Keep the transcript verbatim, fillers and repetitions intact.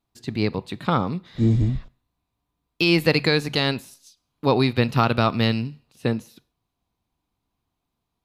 to be able to come, mm-hmm. is that it goes against what we've been taught about men since